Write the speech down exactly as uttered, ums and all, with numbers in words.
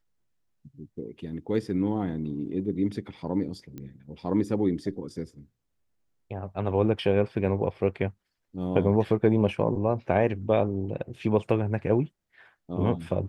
يعني كويس ان هو يعني قدر يمسك الحرامي اصلا، يعني هو الحرامي سابه يمسكه اساسا. يعني انا بقول لك شغال في جنوب افريقيا. اه. فجنوب افريقيا دي ما شاء الله انت عارف بقى ال... في بلطجة هناك قوي. تمام. اه.